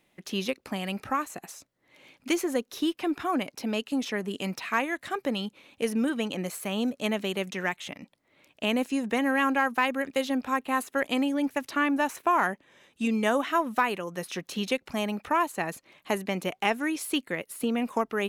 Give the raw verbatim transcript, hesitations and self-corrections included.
strategic planning process. This is a key component to making sure the entire company is moving in the same innovative direction. And if you've been around our Vibrant Vision podcast for any length of time thus far, you know how vital the strategic planning process has been to every secret Seaman Corporation